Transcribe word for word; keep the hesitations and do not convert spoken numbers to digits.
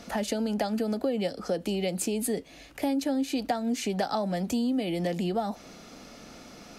他生命当中的贵人和第一任妻子，堪称是当时的澳门第一美人的黎万